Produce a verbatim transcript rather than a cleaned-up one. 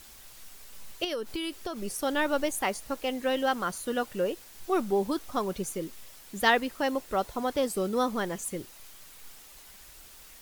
এই অতিৰিক্ত বিছনাৰ বাবে স্বাস্থ্য কেন্দ্ৰই লোৱা মাচুলক লৈ মোৰ বহুত খং উঠিছিল যাৰ বিষয়ে মোক প্ৰথমতে জনোৱা হোৱা নাছিল।